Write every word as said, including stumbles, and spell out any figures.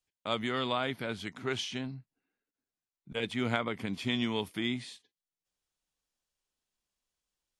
of your life as a Christian that you have a continual feast?